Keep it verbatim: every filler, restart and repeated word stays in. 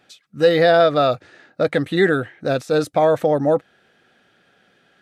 They have a, a computer that's as powerful or more